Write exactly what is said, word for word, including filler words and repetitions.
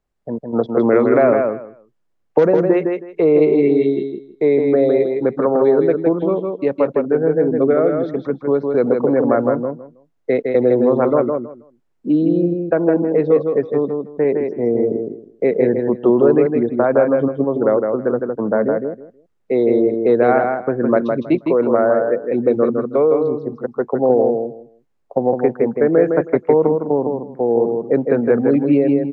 en, en los primeros grados. Por ende, eh, eh, me, me promovieron de curso y a partir de ese segundo grado yo siempre estuve estudiando con mi hermana, ¿no? eh, en el mismo salón. Y también eso, eso se, se, en el futuro en el que yo estaba ya en los últimos grados de la secundaria, eh, era pues el más chiquitico, el, más, el menor de todos, y siempre fue como, como que siempre me destaqué por, por, por entender muy bien